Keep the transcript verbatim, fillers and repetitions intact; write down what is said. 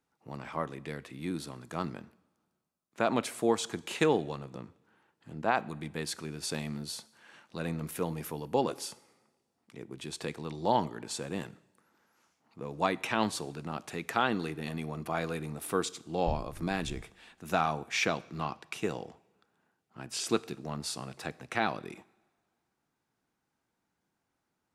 one I hardly dared to use on the gunmen. That much force could kill one of them, and that would be basically the same as letting them fill me full of bullets. It would just take a little longer to set in. The White Council did not take kindly to anyone violating the first law of magic, thou shalt not kill. I'd slipped it once on a technicality.